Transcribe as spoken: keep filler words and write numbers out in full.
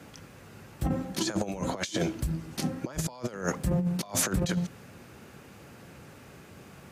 Just have one more question. My father offered to